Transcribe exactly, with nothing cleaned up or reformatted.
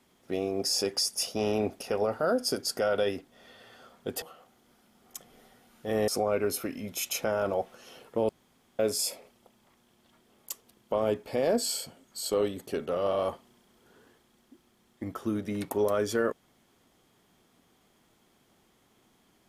being sixteen kilohertz. It's got a, a t and sliders for each channel. It also has bypass, so you could uh, include the equalizer.